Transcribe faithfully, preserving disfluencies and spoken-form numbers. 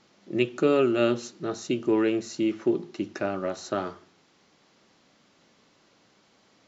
Nicole loves Nasi Goreng Seafood Tiga Rasa